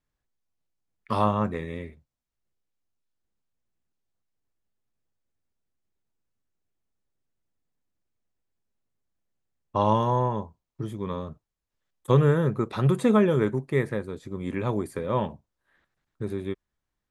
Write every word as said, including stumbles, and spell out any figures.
아, 네네. 아, 그러시구나. 저는 그 반도체 관련 외국계 회사에서 지금 일을 하고 있어요. 그래서 이제